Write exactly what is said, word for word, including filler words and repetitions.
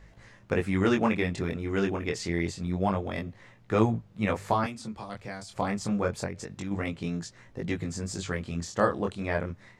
But if you really want to get into it and you really want to get serious and you want to win, go, you know, find some podcasts, find some websites that do rankings, that do consensus rankings, start looking at them